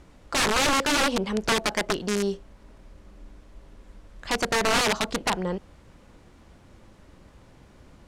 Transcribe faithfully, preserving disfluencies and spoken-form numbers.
ก่อนหน้านี้ก็เลยเห็นทำตัวปกติดีใครจะไปรู้ว่าเขาคิดแบบนั้น